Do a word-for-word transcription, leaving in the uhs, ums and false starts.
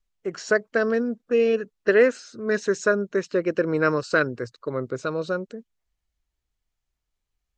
Exactamente tres meses antes, ya que terminamos antes, como empezamos antes.